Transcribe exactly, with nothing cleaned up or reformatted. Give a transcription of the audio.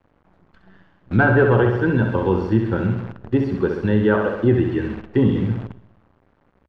Ma d iḍrisen ɣezzifen d iseggasen aya ideg n tin.